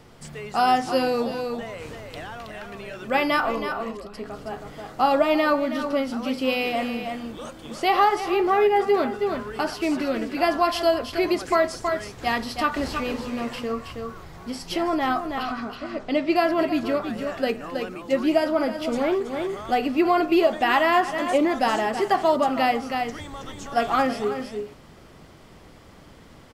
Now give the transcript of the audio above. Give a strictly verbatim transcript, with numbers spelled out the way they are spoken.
Uh, so right now, oh, I have to take off that. Uh, right now we're just playing some G T A and, and say hi to stream. How are you guys doing? How's stream doing? If you guys watched the previous parts, parts, yeah, just talking to streams, you know, chill, chill. Just chilling out. And if you guys want to be jo like like if you guys want to join, like if you want to be a badass, an inner badass, hit that follow button, guys. Guys, like honestly.